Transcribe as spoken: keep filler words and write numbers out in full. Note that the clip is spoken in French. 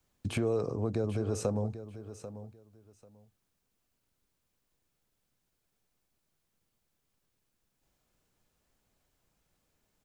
Tu as regardé récemment.